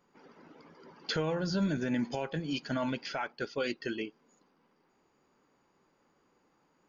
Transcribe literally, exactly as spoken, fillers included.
Tourism is an important economic factor for Italy.